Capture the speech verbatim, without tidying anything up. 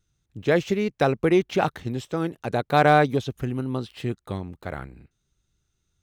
J Shri Talpade چھِ اکھ ہندوستٲنی اداکارہ یۄسہٕ فلمَن منٛز چھِ کٲم کران۔